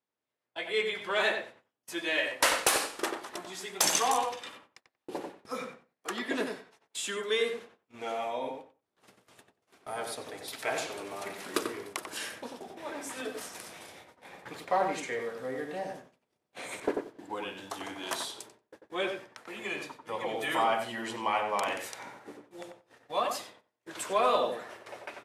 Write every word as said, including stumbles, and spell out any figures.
I gave you bread today. Did you sleep in the trunk? Are you gonna shoot me? No. I have something special in mind for you. What is this? It's a party streamer for your dad. When did you do this? What? What are you gonna, the you whole gonna do? Five years of my life. What? You're twelve.